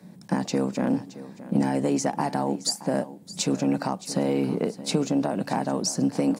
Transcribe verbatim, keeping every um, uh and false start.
our children. You know, these are adults that children look up to. Children don't look at adults and think